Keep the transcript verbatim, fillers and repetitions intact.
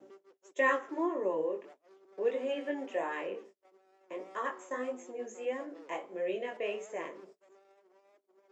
Strathmore Road, Woodhaven Drive, and Art Science Museum at Marina Bay Sands.